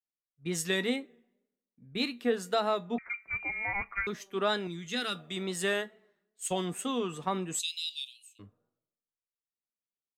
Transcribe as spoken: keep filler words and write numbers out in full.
Bizleri bir kez daha bu oluşturan Yüce Rabbimize sonsuz hamdü senalar olsun.